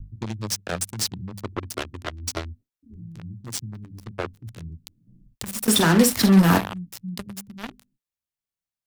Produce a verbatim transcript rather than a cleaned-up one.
würde ich als erstes wieder zur Polizei gegangen sein. Dann müssen wir uns sofort zuständig. Das ist das Landeskriminalamt Niederösterreich.